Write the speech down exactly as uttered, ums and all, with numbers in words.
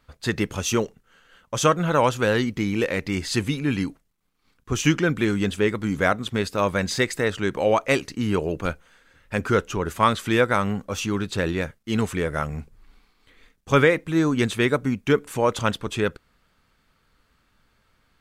til depression. Og sådan har det også været i dele af det civile liv. På cyklen blev Jens Veggerby verdensmester og vandt seksdagsløb overalt i Europa. Han kørte Tour de France flere gange og Giro d'Italia endnu flere gange. Privat blev Jens Veggerby dømt for at transportere